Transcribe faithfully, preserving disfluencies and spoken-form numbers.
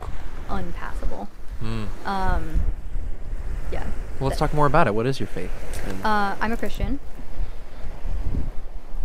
unpassable. Mm. Um, yeah. Well, let's talk more about it. What is your faith? Uh, I'm a Christian.